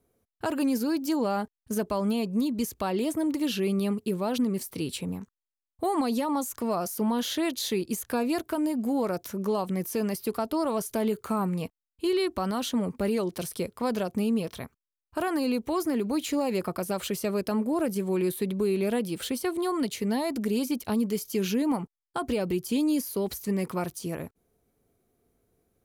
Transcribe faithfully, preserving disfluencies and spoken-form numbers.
Организует дела, заполняя дни бесполезным движением и важными встречами. О, моя Москва, сумасшедший, исковерканный город, главной ценностью которого стали камни, или, по-нашему, по-риэлторски, квадратные метры. Рано или поздно любой человек, оказавшийся в этом городе волею судьбы или родившийся в нем, начинает грезить о недостижимом, о приобретении собственной квартиры.